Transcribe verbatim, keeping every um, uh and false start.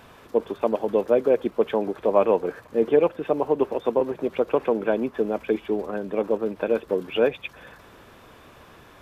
transportu samochodowego, jak i pociągów towarowych. Kierowcy samochodów osobowych nie przekroczą granicy na przejściu drogowym Terespol-Brześć.